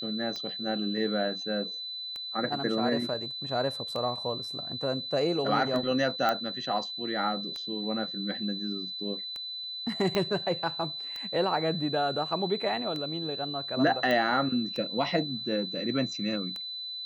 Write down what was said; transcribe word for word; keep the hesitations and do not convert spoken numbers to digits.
والناس واحنا للهبة بقى اساس. عارف انا انت مش الاغنية دي؟ عارفها دي، مش عارفها بصراحة خالص. لا انت انت ايه طب الاغنية دي عارف او الاغنية بتاعت ما فيش عصفور يعد قصور وانا في المحنة دي دكتور؟ لا يا عم، ايه الحاجات دي؟ ده ده حمو بيكا يعني ولا مين اللي غنى الكلام لا ده؟ يا عم، كان واحد آه، تقريبا سيناوي.